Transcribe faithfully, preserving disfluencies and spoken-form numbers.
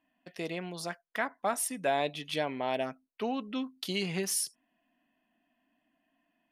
teremos a capacidade de amar a tudo que respira.